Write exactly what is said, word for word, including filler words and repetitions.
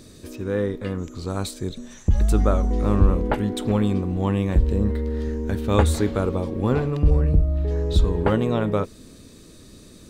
Today I am exhausted. It's about, I don't know, three twenty in the morning, I think. I fell asleep at about one in the morning. So running on about